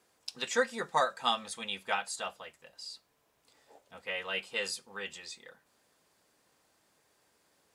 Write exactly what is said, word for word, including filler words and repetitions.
The trickier part comes when you've got stuff like this. Okay, like his ridges here.